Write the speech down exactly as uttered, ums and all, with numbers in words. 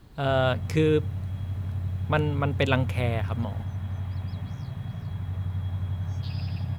เอ่อ คือมัน มันเป็นรังแคครับหมอ